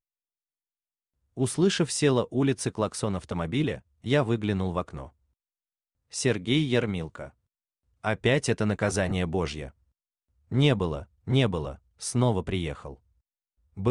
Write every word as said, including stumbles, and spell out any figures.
Услышав села улицы клаксон автомобиля, я выглянул в окно. Сергей Ермилко. Опять это наказание Божье. Не было, не было, снова приехал.